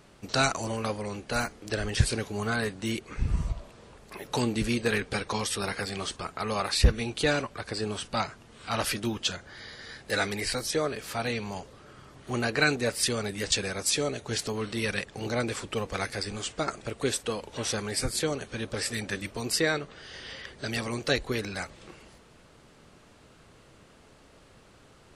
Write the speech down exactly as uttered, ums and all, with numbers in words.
o non la volontà dell'amministrazione comunale di condividere il percorso della Casino Spa. Allora, sia ben chiaro, la Casino Spa ha la fiducia dell'amministrazione, faremo una grande azione di accelerazione, questo vuol dire un grande futuro per la Casino Spa, per questo Consiglio di amministrazione, per il Presidente Di Ponziano. La mia volontà è quella